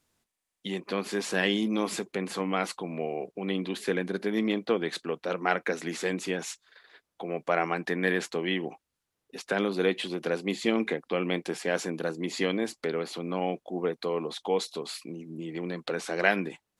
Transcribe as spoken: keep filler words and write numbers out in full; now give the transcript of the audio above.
Y entonces ahí no se pensó más como una industria del entretenimiento de explotar marcas, licencias, como para mantener esto vivo. Están los derechos de transmisión, que actualmente se hacen transmisiones, pero eso no cubre todos los costos, ni, ni de una empresa grande.